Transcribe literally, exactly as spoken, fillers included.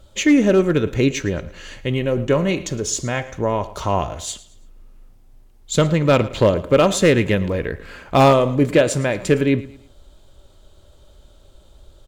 make sure you head over to the Patreon and, you know, donate to the Smacked Raw cause. Something about a plug, but I'll say it again later. Um, we've got some activity